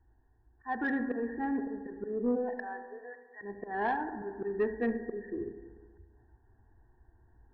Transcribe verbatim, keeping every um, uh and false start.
Hybridization is the breeding of Euglena with resistant species.